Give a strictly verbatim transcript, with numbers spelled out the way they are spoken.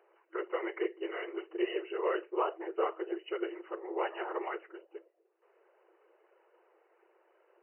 Представники кіноіндустрії вживають платних заходів щодо інформування громадськості.